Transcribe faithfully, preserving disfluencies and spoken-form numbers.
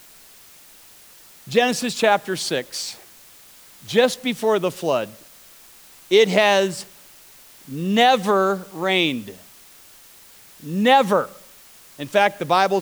Genesis chapter six, just before the flood, it has never rained. Never. In fact, the Bible